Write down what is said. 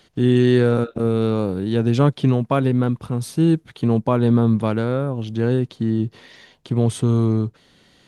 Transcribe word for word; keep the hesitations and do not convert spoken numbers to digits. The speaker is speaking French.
Et euh, euh, il y a des gens qui n'ont pas les mêmes principes, qui n'ont pas les mêmes valeurs, je dirais, qui, qui vont se,